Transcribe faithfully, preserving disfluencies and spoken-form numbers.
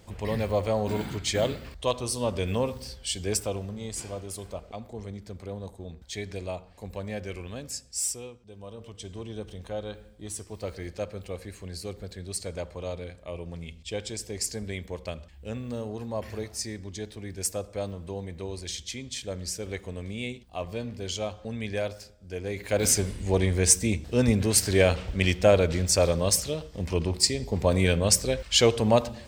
Polonia va avea un rol crucial. Toată zona de nord și de est a României se va dezvolta. Am convenit împreună cu cei de la compania de rulmenți să demarăm procedurile prin care ei se pot acredita pentru a fi furnizori pentru industria de apărare a României, ceea ce este extrem de important. În urma proiecției bugetului de stat pe anul două mii douăzeci și cinci, la Ministerul Economiei, avem deja un miliard de lei care se vor investi în industria militară din țara noastră, în producție, în companiile noastre și automat